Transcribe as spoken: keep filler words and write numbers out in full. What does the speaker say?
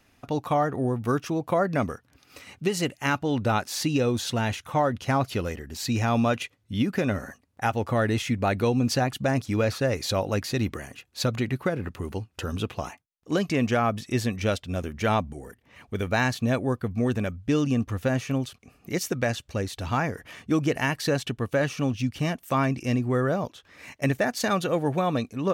Apple Card or virtual card number. Visit apple.co slash card calculator to see how much you can earn. Apple Card issued by Goldman Sachs Bank U S A, Salt Lake City branch. Subject to credit approval. Terms apply. LinkedIn Jobs isn't just another job board. With a vast network of more than a billion professionals, it's the best place to hire. You'll get access to professionals you can't find anywhere else. And if that sounds overwhelming, look,